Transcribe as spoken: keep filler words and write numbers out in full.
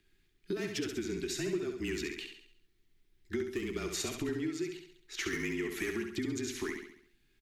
Life just isn't the same without music. Good thing about software music, streaming your favorite tunes is free.